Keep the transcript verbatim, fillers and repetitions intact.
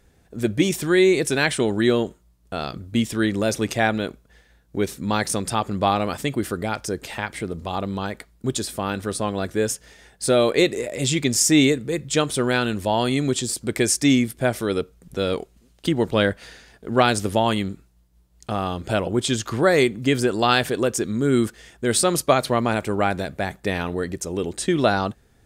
The B three, it's an actual real uh, B three Leslie cabinet with mics on top and bottom. I think we forgot to capture the bottom mic, which is fine for a song like this. So it, as you can see, it, it jumps around in volume, which is because Steve Peffer, the, the keyboard player, rides the volume um, pedal, which is great, gives it life, it lets it move. There are some spots where I might have to ride that back down where it gets a little too loud.